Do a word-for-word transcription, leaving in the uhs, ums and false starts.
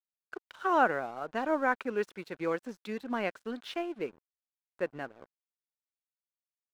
Kapara, that oracular speech of yours is due to my excellent shaving, said Nello.